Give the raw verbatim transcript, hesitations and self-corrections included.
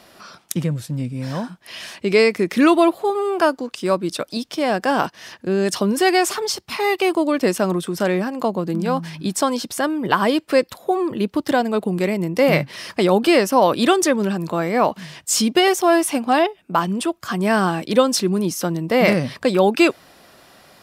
이게 무슨 얘기예요? 이게 그 글로벌 홈 가구 기업이죠. 이케아가 그 전 세계 삼십팔 개국을 대상으로 조사를 한 거거든요. 음. 이천이십삼 라이프 앳 홈 리포트라는 걸 공개를 했는데 음. 여기에서 이런 질문을 한 거예요. 집에서의 생활 만족하냐 이런 질문이 있었는데 네. 그러니까 여기